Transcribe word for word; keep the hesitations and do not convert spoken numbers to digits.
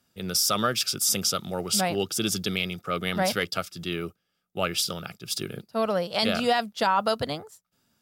in the summer just because it syncs up more with school because right. it is a demanding program. Right. It's very tough to do while you're still an active student. Totally. And yeah. do you have job openings?